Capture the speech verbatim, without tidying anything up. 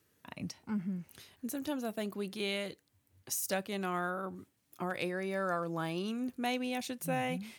Mm-hmm. And sometimes I think we get stuck in our our area or our lane, maybe I should say, mm-hmm.